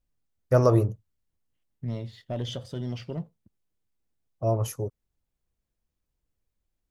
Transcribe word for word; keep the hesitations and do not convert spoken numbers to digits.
يلا بينا. ماشي، هل الشخصية دي مشهورة؟ اه مشهور.